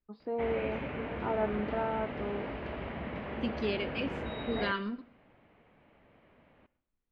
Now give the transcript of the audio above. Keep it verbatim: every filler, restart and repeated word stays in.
no sé, hablar un rato. Si quieres, jugamos.